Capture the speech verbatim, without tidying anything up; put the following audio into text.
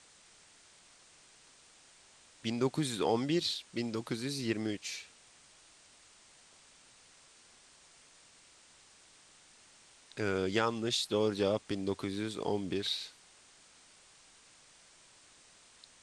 bin dokuz yüz on bir bin dokuz yüz yirmi üç. Ee, yanlış. Doğru cevap bin dokuz yüz on bir.